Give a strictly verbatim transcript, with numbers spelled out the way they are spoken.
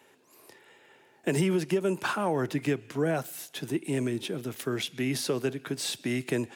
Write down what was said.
And he was given power to give breath to the image of the first beast so that it could speak. And